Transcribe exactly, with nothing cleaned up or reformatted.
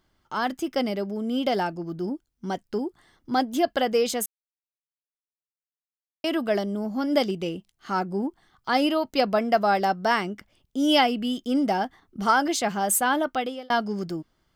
ಆರ್ಥಿಕ ನೆರವು ನೀಡಲಾಗುವುದು ಮತ್ತು ಮಧ್ಯಪ್ರದೇಶ ಷೇರುಗಳನ್ನು ಹೊಂದಲಿದೆ ಹಾಗೂ ಐರೋಪ್ಯ ಬಂಡವಾಳ ಬ್ಯಾಂಕ್ ಇಐಬಿ ಯಿಂದ ಭಾಗಶಃ ಸಾಲ ಪಡೆಯಲಾಗುವುದು.